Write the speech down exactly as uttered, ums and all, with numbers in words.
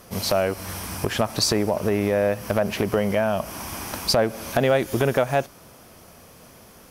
And so we shall have to see what they uh, eventually bring out. So anyway, we're going to go ahead.